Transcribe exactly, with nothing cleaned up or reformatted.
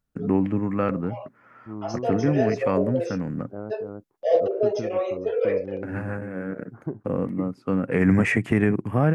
doldururlardı. Hı hı. Hatırlıyor musun? Hiç aldın mı sen ondan? Evet evet. Öksürtürdü sonra. Gözlerini. He, ondan sonra elma şekeri hala